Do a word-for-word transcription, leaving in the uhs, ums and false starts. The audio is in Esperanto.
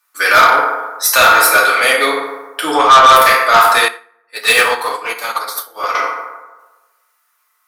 Velaro staris la domego, turo hava kaj parte hedero kovrita konstruaĵo.